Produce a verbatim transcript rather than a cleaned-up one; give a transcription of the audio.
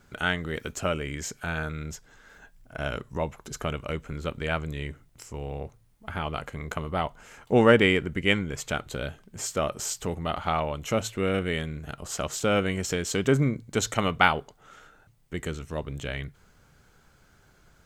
angry at the Tullys, and uh, Robb just kind of opens up the avenue for how that can come about. Already at the beginning of this chapter, it starts talking about how untrustworthy and how self-serving it is. So it doesn't just come about because of Robb and Jane.